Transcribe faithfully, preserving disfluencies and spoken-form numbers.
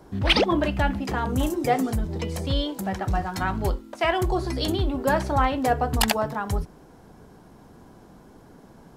untuk memberikan vitamin dan menutrisi batang-batang rambut. Serum khusus ini juga selain dapat membuat rambut